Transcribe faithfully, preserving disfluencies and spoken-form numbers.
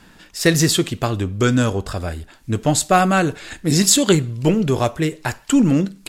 Celles et ceux qui parlent de bonheur au travail ne pensent pas à mal, mais il serait bon de rappeler à tout le monde